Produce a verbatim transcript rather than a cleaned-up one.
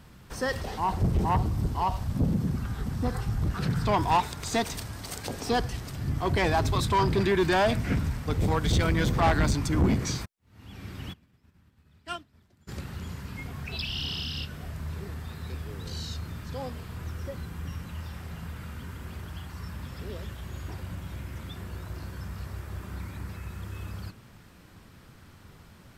Sit. Off. Off. Off. Sit. Storm, off. Sit. Sit. Okay, that's what Storm can do today. Look forward to showing you his progress in two weeks. Come. Storm. Sit.